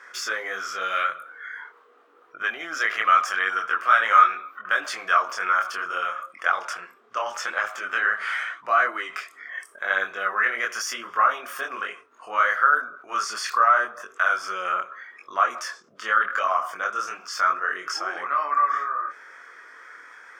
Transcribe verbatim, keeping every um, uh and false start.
thing is uh, the news that came out today that they're planning on benching Dalton after the Dalton Dalton after their bye week, and uh, we're gonna get to see Ryan Finley, who I heard was described as a light Jared Goff, and that doesn't sound very exciting. Ooh, no, no, no, no.